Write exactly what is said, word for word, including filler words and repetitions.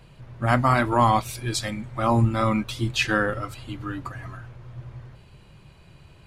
Rabbi Roth is a well-known teacher of Hebrew grammar.